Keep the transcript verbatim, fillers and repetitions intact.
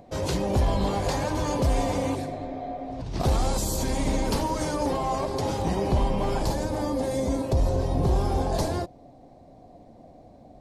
You are my enemy. I see who you are. You are my enemy.